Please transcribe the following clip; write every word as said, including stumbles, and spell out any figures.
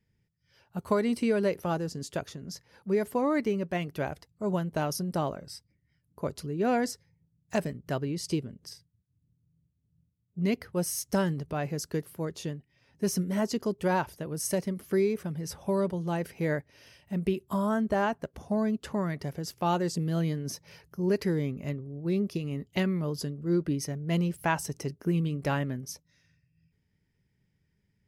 According to your late father's instructions, we are forwarding a bank draft for one thousand dollars. Cordially yours, Evan W. Stevens. Nick was stunned by his good fortune, this magical draft that would set him free from his horrible life here, and beyond that the pouring torrent of his father's millions, glittering and winking in emeralds and rubies and many-faceted gleaming diamonds.